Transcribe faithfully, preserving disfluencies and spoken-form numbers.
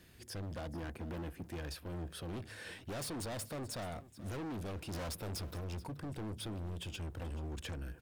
chcem dať nejaké benefity aj svojmu psovi. Ja som zástanca, veľmi veľký zástanca toho, že kúpim tomu psovi niečo, čo je pre ňo určené.